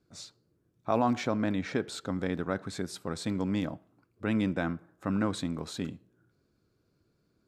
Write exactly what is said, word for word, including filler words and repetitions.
How long shall many ships convey the requisites for a single meal, bringing them from no single sea?